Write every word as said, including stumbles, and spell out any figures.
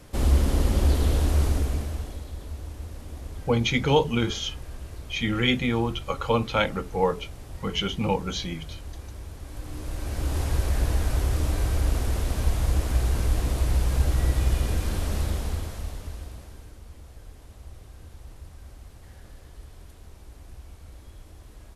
When she got loose, she radioed a contact report, which was not received.